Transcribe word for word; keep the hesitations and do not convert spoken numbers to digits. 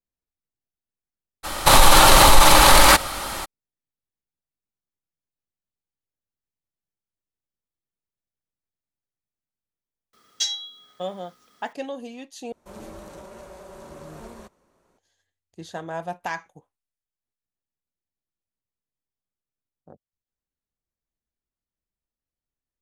Uhum. Aqui no Rio tinha que chamava taco.